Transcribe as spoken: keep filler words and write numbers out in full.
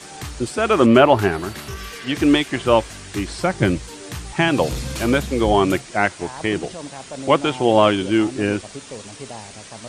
Instead of the metal hammer, you can make yourself a second handle, and this can go on the actual cable. What this will allow you to do is